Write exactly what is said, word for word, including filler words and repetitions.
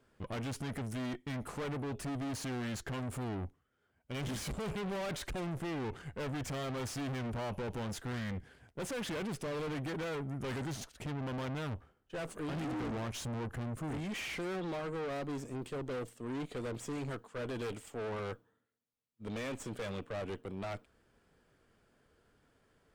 I just think of the incredible T V series Kung Fu, and I just want to watch Kung Fu every time I see him pop up on screen. That's actually, I just thought of it, get out, like it just came in my mind now. Jeff, are I you, need to go watch some more Kung Fu. Are you sure Margot Robbie's in Kill Bill three? Because I'm seeing her credited for the Manson Family Project, but not...